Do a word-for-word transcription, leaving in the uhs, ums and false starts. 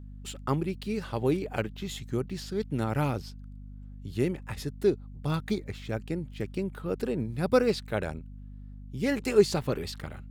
بہٕ چھس امریکی ہوٲیی اڈٕچہ سیکورٹی سۭتۍ ناراض ییٚمۍ اسہ تہٕ باقی اشیاء کٮ۪ن چیکنگ خٲطرٕ نیبر ٲسۍ کڑان ییٚلہ تہ أسۍ سفر ٲسۍ کران۔